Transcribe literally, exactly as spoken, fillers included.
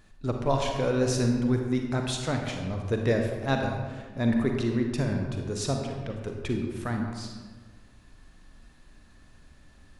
Laploshka listened with the abstraction of the deaf adder and quickly returned to the subject of the two francs.